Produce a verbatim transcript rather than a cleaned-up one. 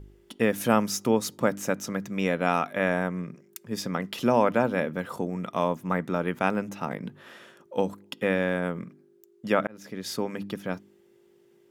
eh, framstås på ett sätt som ett mera, eh, hur säger man, klarare version av My Bloody Valentine. Och eh, jag älskar det så mycket för att